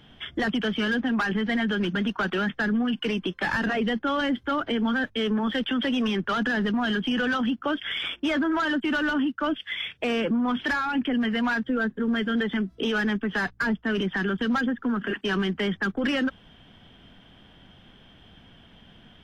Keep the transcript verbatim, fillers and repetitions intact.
La situación de los embalses en el dos mil veinticuatro va a estar muy crítica. A raíz de todo esto, hemos, hemos hecho un seguimiento a través de modelos hidrológicos, y esos modelos hidrológicos eh, mostraban que el mes de marzo iba a ser un mes donde se iban a empezar a estabilizar los embalses, como efectivamente está ocurriendo.